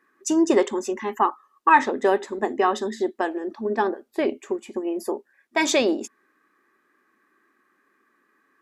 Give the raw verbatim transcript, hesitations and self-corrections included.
经济的重新开放，二手车成本飙升是本轮通胀的最初驱动因素，但是以